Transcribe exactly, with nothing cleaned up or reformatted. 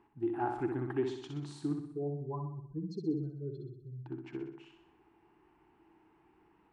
The African Christians soon formed one of the principal members of the primitive church.